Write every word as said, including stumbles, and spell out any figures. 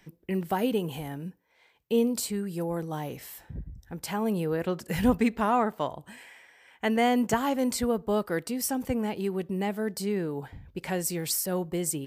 inviting him into your life. I'm telling you, it'll it'll be powerful. And then dive into a book or do something that you would never do because you're so busy.